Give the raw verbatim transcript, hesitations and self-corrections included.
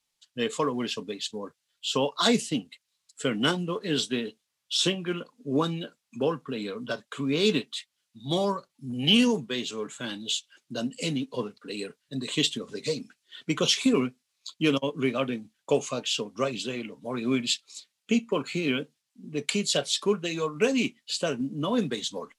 uh, followers of baseball. So I think Fernando is the single one ball player that created more new baseball fans than any other player in the history of the game. Because here, you know, regarding Koufax or Drysdale or Maury Wills, people here, the kids at school, they already started knowing baseball.